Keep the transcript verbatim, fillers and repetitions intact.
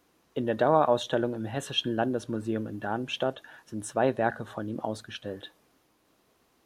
In der Dauerausstellung im Hessischen Landesmuseum in Darmstadt sind zwei Werke von ihm ausgestellt.